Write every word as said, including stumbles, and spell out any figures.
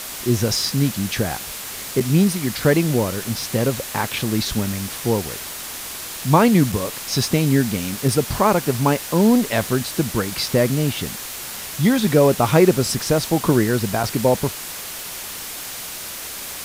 is a sneaky trap. It means that you're treading water instead of actually swimming forward. My new book, Sustain Your Game, is a product of my own efforts to break stagnation. Years ago, at the height of a successful career as a basketball professional,